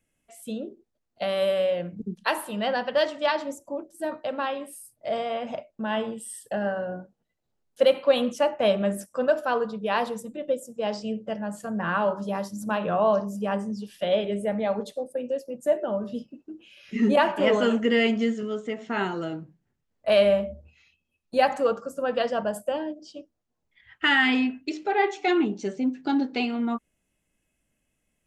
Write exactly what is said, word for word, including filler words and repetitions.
Sim. É, assim, né? Na verdade, viagens curtas é, é mais, é, mais ah, frequente até, mas quando eu falo de viagem, eu sempre penso em viagem internacional, viagens maiores, viagens de férias, e a minha última foi em dois mil e dezenove. E a Essas tua? grandes você fala. E a tua, tu costuma viajar bastante? Ai, esporadicamente, eu sempre quando tenho uma